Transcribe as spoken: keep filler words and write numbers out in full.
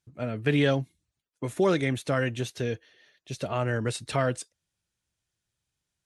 a video before the game started just to just to honor Marissa Tarts.